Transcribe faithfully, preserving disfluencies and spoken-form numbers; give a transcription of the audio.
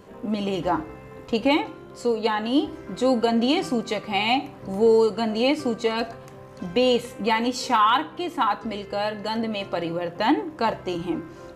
मिलेगा। ठीक है, सो यानी जो गंधीय सूचक हैं वो गंधीय सूचक बेस यानी क्षार के साथ मिलकर गंध में परिवर्तन करते हैं।